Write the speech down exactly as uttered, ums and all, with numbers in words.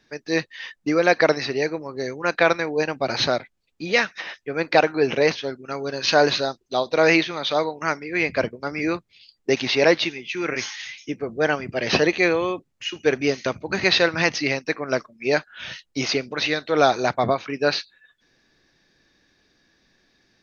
Realmente digo en la carnicería como que una carne buena para asar. Y ya, yo me encargo del resto, alguna buena salsa. La otra vez hice un asado con unos amigos y encargué a un amigo de que hiciera el chimichurri. Y pues bueno, a mi parecer quedó súper bien. Tampoco es que sea el más exigente con la comida y cien por ciento la- las papas fritas